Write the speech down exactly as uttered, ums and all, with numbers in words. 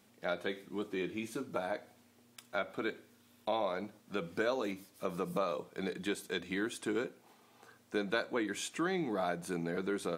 I take with the adhesive back, I put it on the belly of the bow, and it just adheres to it. Then that way your string rides in there. There's a,